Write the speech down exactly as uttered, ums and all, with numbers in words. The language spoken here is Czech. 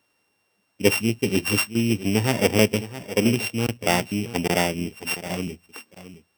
Jestliže existují v mnoha ohledech odlišné právní a morální systémy.